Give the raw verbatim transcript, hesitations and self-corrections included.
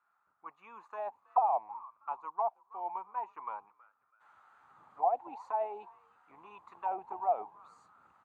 would use their thumb as a rough form of measurement. Why do we say you need to know the ropes?